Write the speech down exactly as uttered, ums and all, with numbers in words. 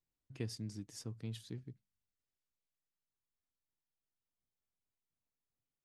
Que é sinusite, isso é o que é em específico?